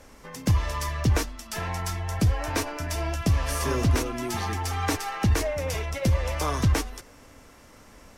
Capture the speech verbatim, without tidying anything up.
Feel good music. Uh.